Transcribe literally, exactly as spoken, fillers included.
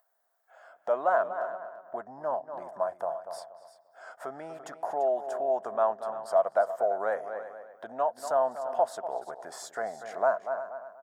The lamp would not leave my thoughts. For me to crawl toward the mountains out of that foray did not sound possible with this strange lamp.